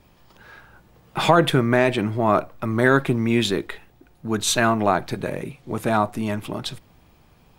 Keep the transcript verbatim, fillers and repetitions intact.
hard to imagine what American music would sound like today without the influence of